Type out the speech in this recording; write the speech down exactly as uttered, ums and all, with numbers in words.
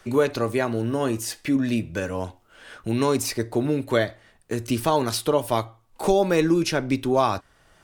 Gue troviamo un Noiz più libero, un Noiz che comunque eh, ti fa una strofa come lui ci ha abituato.